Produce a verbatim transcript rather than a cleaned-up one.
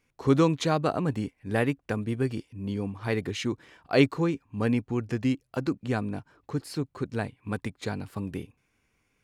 ꯈꯨꯗꯣꯡꯆꯥꯕ ꯑꯃꯗꯤ ꯂꯥꯏꯔꯤꯛ ꯇꯝꯕꯤꯕꯒꯤ ꯅꯤꯌꯣꯝ ꯍꯥꯏꯔꯒꯁꯨ ꯑꯩꯈꯣꯏ ꯃꯅꯤꯄꯨꯔꯗꯗꯤ ꯑꯗꯨꯛ ꯌꯥꯝꯅ ꯈꯨꯠꯁꯨ ꯈꯨꯠꯂꯥꯏ ꯃꯇꯤꯛ ꯆꯥꯅ ꯐꯪꯗꯦ꯫